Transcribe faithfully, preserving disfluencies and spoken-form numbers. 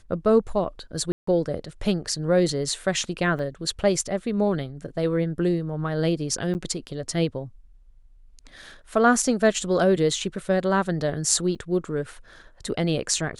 A beau pot, as we called it, of pinks and roses freshly gathered was placed every morning that they were in bloom on my lady's own particular table. For lasting vegetable odours she preferred lavender and sweet woodruff to any extract